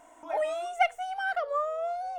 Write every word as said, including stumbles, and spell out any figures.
อุ้ยเซ็กซี่มากอะมึง